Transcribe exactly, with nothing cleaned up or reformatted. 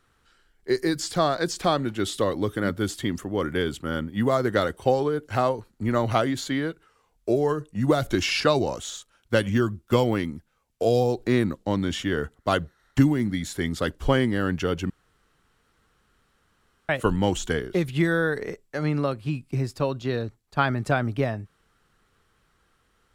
It's time. It's time to just start looking at this team for what it is, man. You either got to call it how you know how you see it, or you have to show us that you're going all in on this year by doing these things, like playing Aaron Judge right. for most days. If you're, I mean, look, he has told you time and time again,